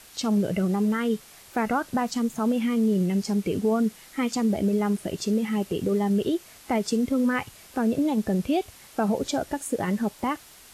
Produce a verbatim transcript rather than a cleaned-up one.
trong nửa đầu năm nay và rót ba trăm sáu mươi hai nghìn năm trăm tỷ won, hai trăm bảy mươi lăm phẩy chín mươi hai tỷ đô la Mỹ tài chính thương mại vào những ngành cần thiết và hỗ trợ các dự án hợp tác.